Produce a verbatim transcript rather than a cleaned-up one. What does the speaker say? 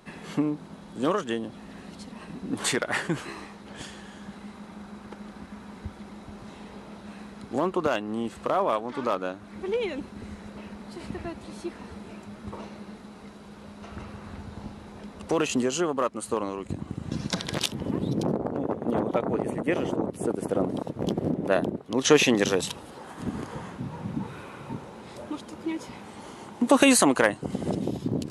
С днем рождения. Вчера. Вчера. Вон туда, не вправо, а вон туда, да. Блин, что ж такая трусиха? Поручень держи в обратную сторону руки. Ну, не, вот так вот, если держишь, вот с этой стороны. Да, лучше вообще не держать. Может, толкнете? Ну, подходи в самый край.